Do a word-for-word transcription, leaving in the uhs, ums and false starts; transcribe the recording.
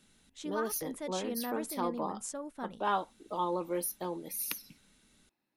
She Millicent laughed and said she had never seen anyone so funny. About Oliver's illness.